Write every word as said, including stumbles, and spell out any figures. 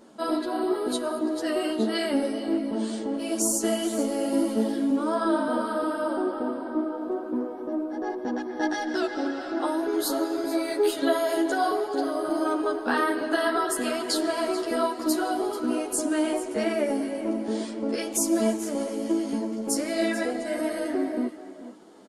Çok derin hisserim omzum yükle doldu ama bende vazgeçmek yoktu. Bitmedi, bitmedi, bitirmedi.